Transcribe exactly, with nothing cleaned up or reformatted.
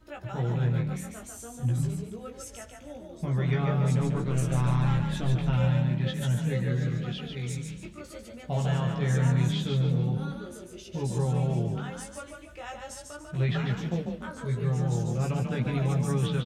When we're young, we know we're going to die sometime. We just kind of figure it'll just be on out there, and we assume we'll, we'll grow old. At least we hope we grow old. I don't think anyone grows up